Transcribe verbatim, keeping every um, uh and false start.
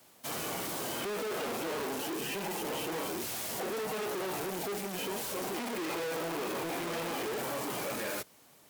経済界の情報を申告とかしてます。ここの金って何でも公金でしょ。寄付でいただいたものだと公金になりますよ。